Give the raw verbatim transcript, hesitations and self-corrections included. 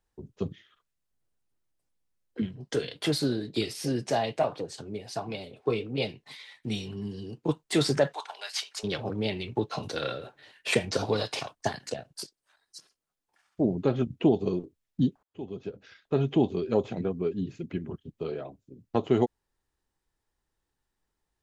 嗯，对，就是也是在道德层面上面会面临不就是在不同的情境也会面临不同的选择或者挑战这样子。不，但是作者意作者讲，但是作者要强调的意思并不是这样子，他最后